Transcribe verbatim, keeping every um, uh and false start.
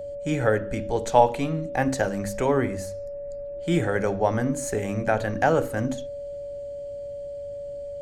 He heard people talking and telling stories. He heard a woman saying that an elephant